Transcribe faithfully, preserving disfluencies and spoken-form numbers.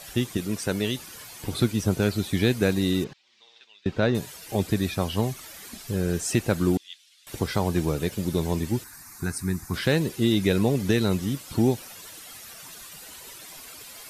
et donc ça mérite, pour ceux qui s'intéressent au sujet, d'aller en détail en téléchargeant euh, ces tableaux. Prochain rendez-vous avec, on vous donne rendez-vous la semaine prochaine et également dès lundi pour